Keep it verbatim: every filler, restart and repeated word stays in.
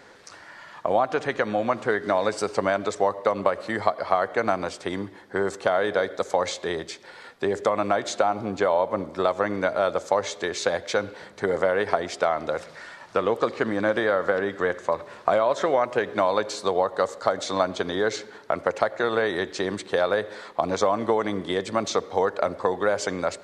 I want to take a moment to acknowledge the tremendous work done by Hugh Harkin and his team who have carried out the first stage. They have done an outstanding job in delivering the, uh, the first section to a very high standard. The local community are very grateful. I also want to acknowledge the work of council engineers, and particularly James Kelly, on his ongoing engagement, support and progressing this